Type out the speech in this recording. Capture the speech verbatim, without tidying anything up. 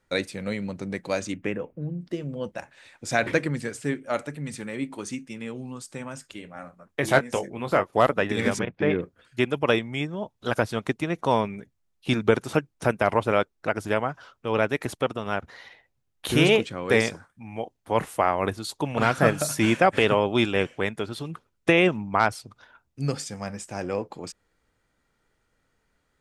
traicionó y un montón de cosas así, pero un temota. O sea, ahorita que mencionaste, ahorita que mencioné Vico, sí, tiene unos temas que, mano, no tiene Exacto, uno se sentido. acuerda No y tiene literalmente sentido. yendo por ahí mismo, la canción que tiene con Gilberto Sal- Santa Rosa, la, la que se llama Lo grande que es perdonar. Yo no he ¿Qué escuchado te... esa. mo- Por favor, eso es como una salsita, pero uy, le cuento, eso es un temazo. No, ese man está loco.